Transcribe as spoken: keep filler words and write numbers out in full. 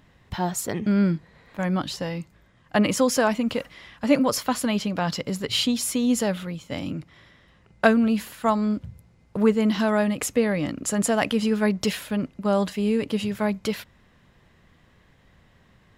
person. Mm, very much so. And it's also, I think, it, I think what's fascinating about it is that she sees everything only from within her own experience. And so that gives you a very different worldview. It gives you a very different